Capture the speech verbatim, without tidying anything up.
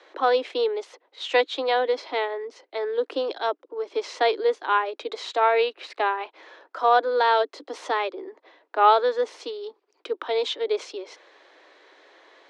Polyphemus, stretching out his hands and looking up with his sightless eye to the starry sky, called aloud to Poseidon, god of the sea, to punish Odysseus.